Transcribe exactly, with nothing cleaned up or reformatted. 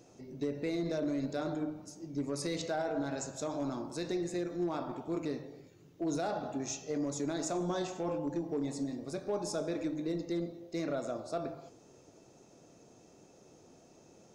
dependa, no entanto, de você estar na recepção ou não. Você tem que ser um hábito, porque os hábitos emocionais são mais fortes do que o conhecimento. Você pode saber que o cliente tem, tem razão, sabe?